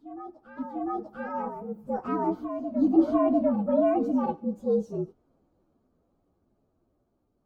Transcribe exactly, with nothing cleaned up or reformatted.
You've inherited a rare genetic mutation.